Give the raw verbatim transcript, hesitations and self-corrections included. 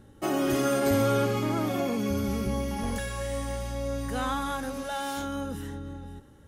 God of love,